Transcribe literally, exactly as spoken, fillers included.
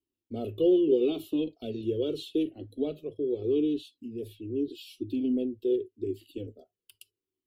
Marcó un golazo al llevarse a cuatro jugadores y definir sutilmente de izquierda.